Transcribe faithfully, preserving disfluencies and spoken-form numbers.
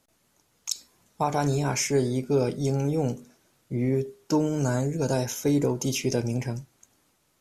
巴扎尼亚是一个应用于东南热带非洲地区的名称。